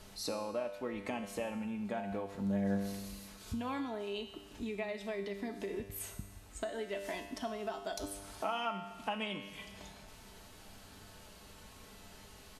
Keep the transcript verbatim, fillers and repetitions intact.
So that's where you kind of set them and you can kind of go from there. Normally, you guys wear different boots. Slightly different. Tell me about those. Um, I mean,